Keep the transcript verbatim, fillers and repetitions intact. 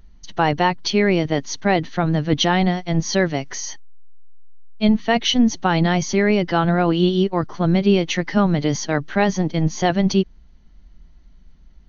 by bacteria that spread from the vagina and cervix. Infections by Neisseria gonorrhoeae or Chlamydia trachomatis are present in seventy